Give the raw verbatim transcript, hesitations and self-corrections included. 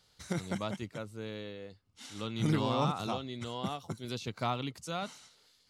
אני באתי כזה לא נינוח, לא נינוח, חוץ מזה שקר לי קצת.